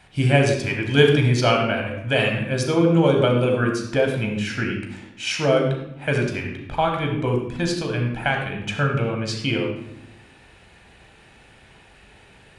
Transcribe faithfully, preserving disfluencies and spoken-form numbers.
He hesitated, lifting his automatic, then, as though annoyed by Leverett's deafening shriek, shrugged, hesitated, pocketed both pistol and packet, and turned on his heel.